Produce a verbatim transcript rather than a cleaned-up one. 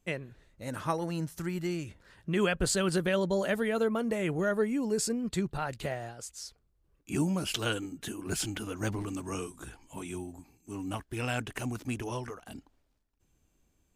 In. And Halloween three D. New episodes available every other Monday, wherever you listen to podcasts. You must learn to listen to the Rebel and the Rogue, or you will not be allowed to come with me to Alderaan.